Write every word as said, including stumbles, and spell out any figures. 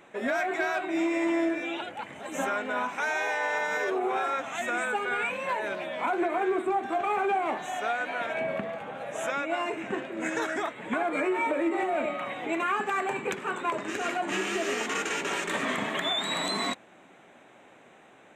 يا جميل سنة حلوة سنة علي علي صوتك أعلى سنة سنة يا بعيد بعيد ينعاد عليك محمد إن شاء الله بإذن الله.